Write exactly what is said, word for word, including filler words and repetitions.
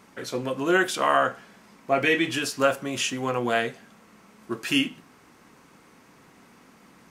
Right, so the lyrics are, my baby just left me, she went away. Repeat.